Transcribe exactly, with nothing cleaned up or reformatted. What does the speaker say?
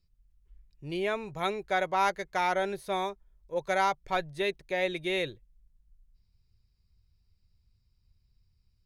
नियम भङ्ग करबाक कारणसँ ओकरा फज्झति कयल गेल।